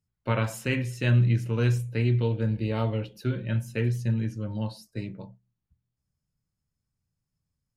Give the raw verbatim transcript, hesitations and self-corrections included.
Paracelsian is less stable than the other two, and Celsian is the most stable.